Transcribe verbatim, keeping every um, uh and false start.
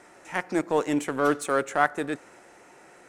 technical introverts are attracted to